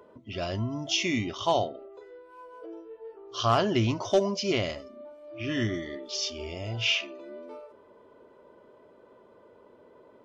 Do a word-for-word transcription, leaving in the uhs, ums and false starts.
人去后，寒林空见日斜时。